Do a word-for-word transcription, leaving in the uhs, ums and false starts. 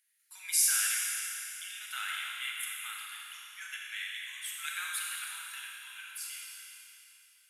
Commissario, il notaio mi ha informato del dubbio del medico sulla causa della morte del povero zio.